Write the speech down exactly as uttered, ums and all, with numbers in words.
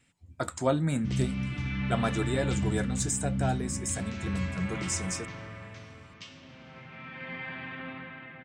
Actualmente, la mayoría de los gobiernos estatales están implementando licencias